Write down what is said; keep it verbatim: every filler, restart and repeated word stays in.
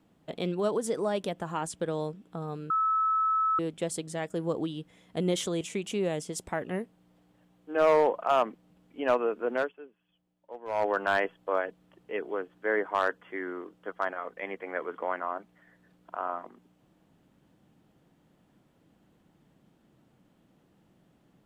And what was it like at the hospital? Um, just exactly what we initially treat you as his partner? No, um, you know, the, the nurses overall were nice, but it was very hard to, to find out anything that was going on. Um,